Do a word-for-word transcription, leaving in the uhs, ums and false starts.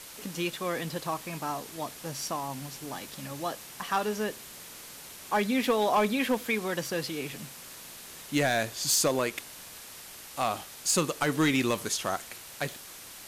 detour into talking about what the song was like. You know, what, how does it, our usual, our usual free word association. Yeah, so like, uh, so th- I really love this track. I,